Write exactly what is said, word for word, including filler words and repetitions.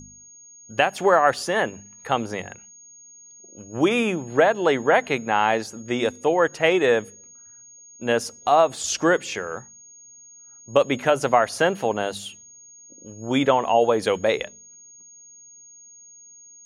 that's where our sin comes in. We readily recognize the authoritativeness of Scripture, but because of our sinfulness, we don't always obey it.